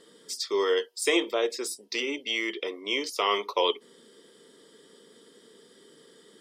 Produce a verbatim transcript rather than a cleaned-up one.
tour, Saint Vitus debuted a new song called